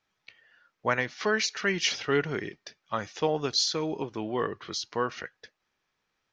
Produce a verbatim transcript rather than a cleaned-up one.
When I first reached through to it, I thought the soul of the word was perfect.